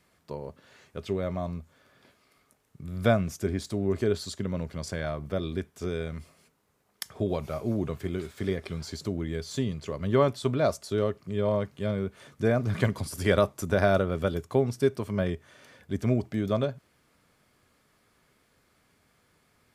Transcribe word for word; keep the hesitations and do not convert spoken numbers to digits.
Och jag tror att man vänsterhistoriker så skulle man nog kunna säga väldigt eh, hårda ord om Phil Eklunds historiesyn, tror jag. Men jag är inte så beläst, så jag, jag, jag, det enda jag kan konstatera att det här är väldigt konstigt och för mig lite motbjudande.